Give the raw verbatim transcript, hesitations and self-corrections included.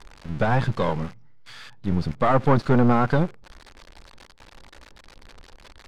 bijgekomen. Je moet een PowerPoint kunnen maken.